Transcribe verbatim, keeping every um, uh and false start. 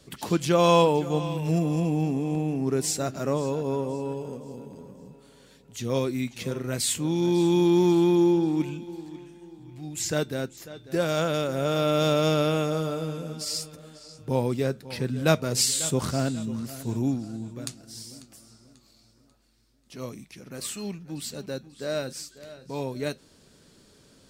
کجا و مور صحرا، جایی که رسول بوسدت دست، باید که لب از سخن فرو بست. جایی که رسول بوسدت دست، باید